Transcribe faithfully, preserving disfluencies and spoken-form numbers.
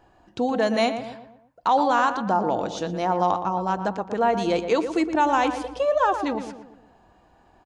né? Ao lado da loja, né? Ao, ao lado da papelaria. Eu fui para lá e fiquei lá. Falei,